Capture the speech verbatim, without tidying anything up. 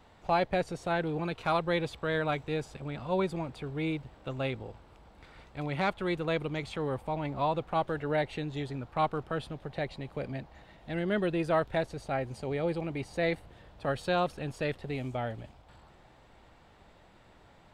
apply pesticide, we want to calibrate a sprayer like this, and we always want to read the label. And we have to read the label to make sure we're following all the proper directions, using the proper personal protection equipment. And remember, these are pesticides, and so we always want to be safe to ourselves and safe to the environment.